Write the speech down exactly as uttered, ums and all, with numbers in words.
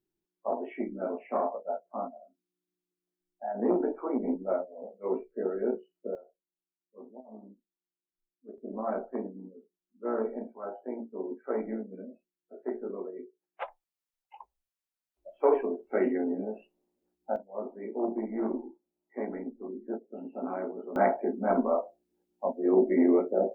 by the sheet metal shop at that time. And in between uh, those periods uh, was one which, in my opinion, was very interesting to trade unionists, particularly socialist trade unionists, and was the O B U came into existence, and I was an active member of the O B U at that